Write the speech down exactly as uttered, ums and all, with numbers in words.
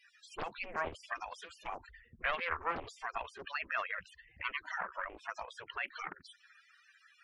smoking rooms for those who smoke, billiard rooms for those who play billiards, and a card room for those who play cards.